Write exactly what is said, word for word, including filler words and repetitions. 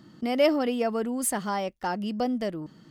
ನೆರೆಹೊರೆಯವರೂ ಸಹಾಯಕ್ಕಾಗಿ ಬಂದರು.